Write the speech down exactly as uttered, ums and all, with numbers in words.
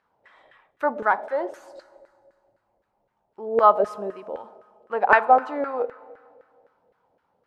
For breakfast, love a smoothie bowl. Like, I've gone through